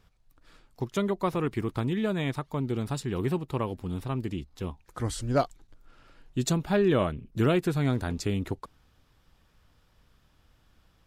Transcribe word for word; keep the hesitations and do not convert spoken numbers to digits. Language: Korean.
국정교과서를 비롯한 일련의 사건들은 사실 여기서부터라고 보는 사람들이 있죠. 그렇습니다. 이천팔 년 뉴라이트 성향 단체인 교과